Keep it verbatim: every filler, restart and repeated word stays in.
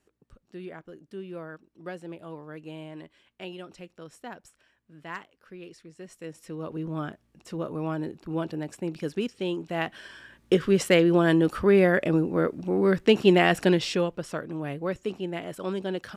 do your do your resume over again, and you don't take those steps, that creates resistance to what we want, to what we want to want the next thing, because we think that if we say we want a new career and we, we're we're thinking that it's going to show up a certain way, we're thinking that it's only going to